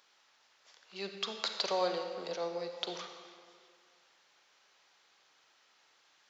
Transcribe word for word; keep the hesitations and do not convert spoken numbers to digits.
ютуб тролли мировой тур